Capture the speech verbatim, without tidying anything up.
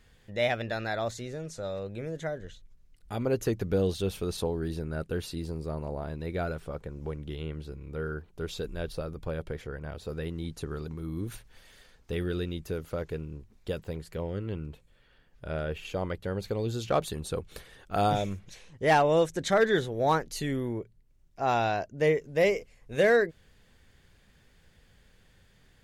They haven't done that all season, so give me the Chargers. I'm going to take the Bills just for the sole reason that their season's on the line. They got to fucking win games, and they're they're sitting outside the playoff picture right now, so they need to really move. They really need to fucking get things going, and uh, Sean McDermott's going to lose his job soon. So, um, yeah, well, if the Chargers want to, uh, they they they're